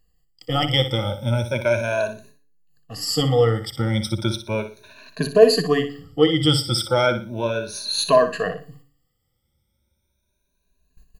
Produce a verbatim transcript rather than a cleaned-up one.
And I get that. And I think I had a similar experience with this book. Because basically, what you just described was Star Trek.